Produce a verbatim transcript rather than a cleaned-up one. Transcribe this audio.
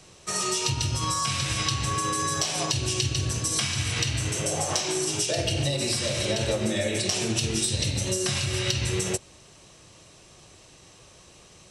Back in ninety-seven, I got married to Juju Singh.